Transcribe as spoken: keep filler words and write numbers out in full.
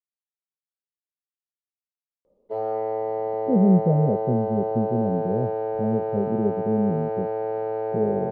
또 현장이 어떤지 궁금한데요. 방역할 의료들은 있는지, 또